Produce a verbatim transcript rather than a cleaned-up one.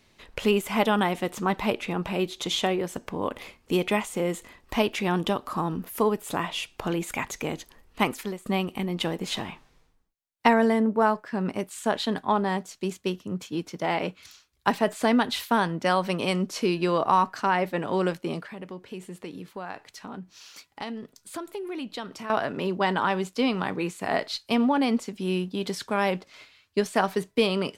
Please head on over to my Patreon page to show your support. The address is patreon.com forward slash Polly Scattergood. Thanks for listening and enjoy the show. Erilyn, welcome. It's such an honour to be speaking to you today. I've had so much fun delving into your archive and all of the incredible pieces that you've worked on. Um, something really jumped out at me when I was doing my research. In one interview, you described yourself as being